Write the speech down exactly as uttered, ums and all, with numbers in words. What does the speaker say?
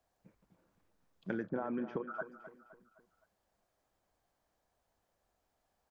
الاتنين عاملين شغل عالي.